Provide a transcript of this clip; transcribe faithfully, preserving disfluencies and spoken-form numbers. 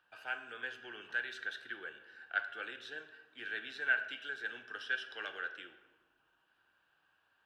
Fan només voluntaris que escriuen, actualitzen i revisen articles en un procés col·laboratiu.